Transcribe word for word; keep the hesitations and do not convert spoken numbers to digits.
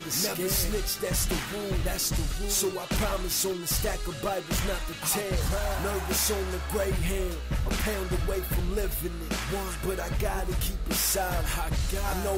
Never snitch, that's the rule, that's the rule. So I promise on the stack of Bibles not to tear. Nervous on the gray hand, a pound away from living it. One, but I gotta keep it silent. I, I know